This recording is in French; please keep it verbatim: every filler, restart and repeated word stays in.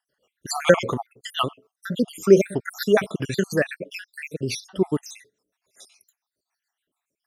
Le frère recommande bien, plutôt que Florent au patriarche de Jérusalem, les châteaux routiers.